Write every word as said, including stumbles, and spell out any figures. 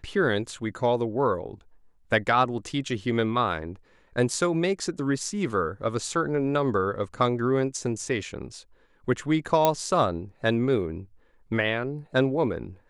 appearance we call the world, that God will teach a human mind, and so makes it the receiver of a certain number of congruent sensations, which we call sun and moon, man and woman,